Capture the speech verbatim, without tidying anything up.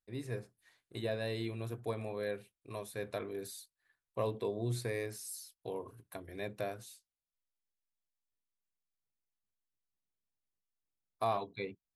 que dices. Y ya de ahí uno se puede mover, no sé, tal vez por autobuses, por camionetas. Ah, ok.